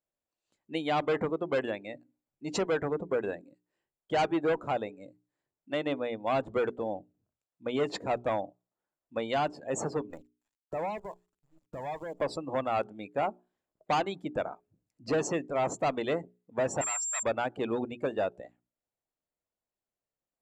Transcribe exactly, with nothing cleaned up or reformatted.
नहीं यहाँ बैठोगे तो बैठ जाएंगे, नीचे बैठोगे तो बैठ जाएंगे, क्या भी दो खा लेंगे, नहीं नहीं मैं वहाँ बैठता हूँ, मैं ये खाता हूँ, मैं यहाँ, ऐसा सब नहीं। तवाब तवाब पसंद होना आदमी का पानी की तरह, जैसे रास्ता मिले वैसा रास्ता बना के लोग निकल जाते हैं।